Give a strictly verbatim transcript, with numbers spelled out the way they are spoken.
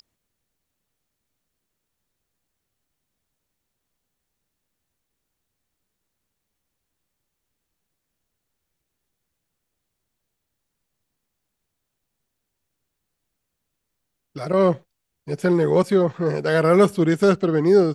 Claro, este es el negocio, de agarrar a los turistas desprevenidos.